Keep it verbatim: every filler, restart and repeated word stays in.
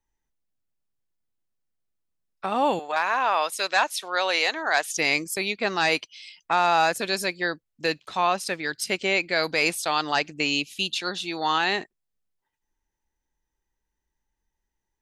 Oh, wow. So that's really interesting. So you can like uh so does like your the cost of your ticket go based on like the features you want?